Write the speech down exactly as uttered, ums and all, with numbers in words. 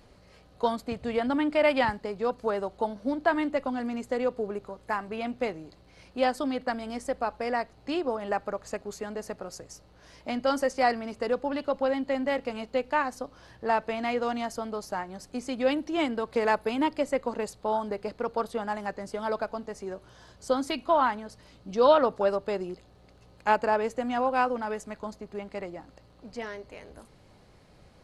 Constituyéndome en querellante, yo puedo, conjuntamente con el Ministerio Público, también pedir y asumir también ese papel activo en la prosecución de ese proceso. Entonces ya el Ministerio Público puede entender que en este caso la pena idónea son dos años. Y si yo entiendo que la pena que se corresponde, que es proporcional en atención a lo que ha acontecido, son cinco años, yo lo puedo pedir a través de mi abogado una vez me constituyen querellante. Ya entiendo.